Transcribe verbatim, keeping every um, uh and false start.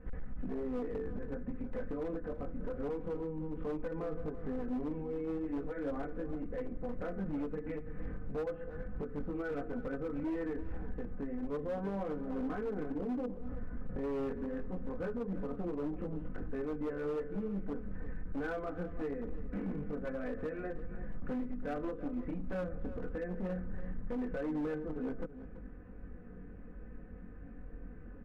de, de certificación, de capacitación, son, son temas este, muy, muy relevantes y, e importantes, y yo sé que Bosch pues es una de las empresas líderes, este, no solo en Alemania, en el mundo, eh, de estos procesos, y por eso nos da mucho gusto que estén el día de hoy aquí. Y pues nada más este pues agradecerles, felicitarlos su visita, su presencia, el estar inmersos en esta